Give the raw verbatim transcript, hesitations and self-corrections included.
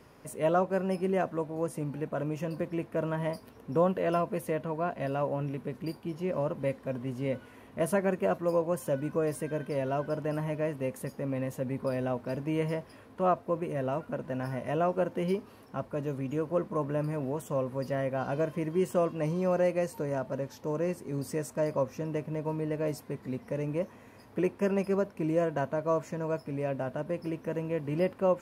इस अलाउ करने के लिए आप लोगों को सिंपली परमिशन पे क्लिक करना है। डोंट अलाउ पे सेट होगा, अलाउ ओनली पे क्लिक कीजिए और बैक कर दीजिए। ऐसा करके आप लोगों को सभी को ऐसे करके अलाउ कर देना है गाइस। देख सकते हैं मैंने सभी को अलाउ कर दिए है, तो आपको भी अलाउ कर देना है। अलाउ करते ही आपका जो वीडियो कॉल प्रॉब्लम है वो सॉल्व हो जाएगा। अगर फिर भी सॉल्व नहीं हो रहा है गाइस, तो यहाँ पर एक स्टोरेज यूसेज का एक ऑप्शन देखने को मिलेगा, इस पर क्लिक करेंगे। क्लिक करने के बाद क्लियर डाटा का ऑप्शन होगा, क्लियर डाटा पे क्लिक करेंगे। डिलीट का